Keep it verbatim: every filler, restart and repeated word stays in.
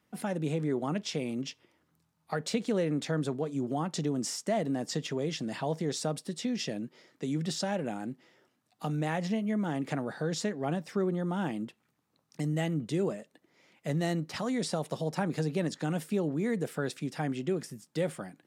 identify the behavior you want to change, articulate in terms of what you want to do instead in that situation, the healthier substitution that you've decided on, imagine it in your mind, kind of rehearse it, run it through in your mind, and then do it. And then tell yourself the whole time, because again, it's going to feel weird the first few times you do it because it's different.